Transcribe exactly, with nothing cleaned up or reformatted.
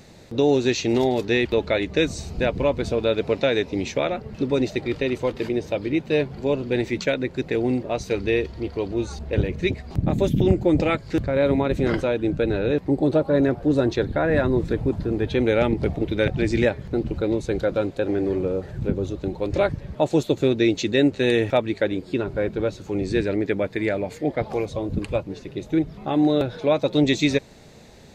douăzeci și nouă de localități de aproape sau de depărtare de Timișoara, după niște criterii foarte bine stabilite, vor beneficia de câte un astfel de microbuz electric. A fost un contract care are o mare finanțare din P N R R, un contract care ne-a pus la încercare. Anul trecut, în decembrie, eram pe punctul de a rezilia, pentru că nu se încadra în termenul prevăzut în contract. Au fost o fel de incidente, fabrica din China care trebuia să furnizeze anumite baterii a luat foc, acolo s-au întâmplat niște chestiuni. Am luat atunci decizia